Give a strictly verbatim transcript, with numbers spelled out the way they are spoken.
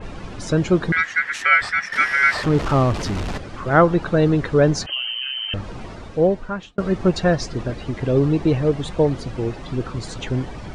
Central Communist Party, proudly claiming Kerensky, all passionately protested that he could only be held responsible to the constituent